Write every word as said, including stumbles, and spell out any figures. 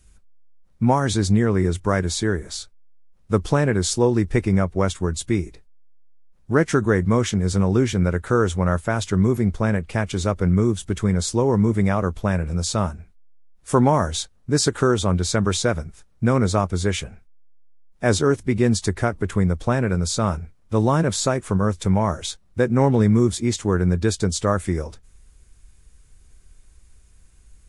Mars is nearly as bright as Sirius. The planet is slowly picking up westward speed. Retrograde motion is an illusion that occurs when our faster-moving planet catches up and moves between a slower-moving outer planet and the Sun. For Mars, this occurs on December seventh, known as opposition. As Earth begins to cut between the planet and the Sun, the line of sight from Earth to Mars, that normally moves eastward in the distant star field,